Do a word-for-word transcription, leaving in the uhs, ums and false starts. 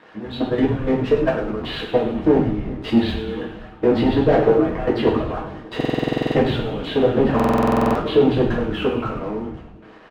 是的，因为现在的我们自己其实，尤其是在国外待久了吧，其实我吃的非常，甚至可以说可能。